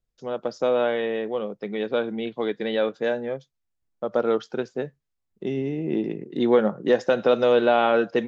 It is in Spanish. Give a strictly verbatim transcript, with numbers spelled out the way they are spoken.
semana pasada, eh, bueno, tengo, ya sabes, mi hijo que tiene ya doce años, va para los trece, y, y bueno, ya está entrando en la,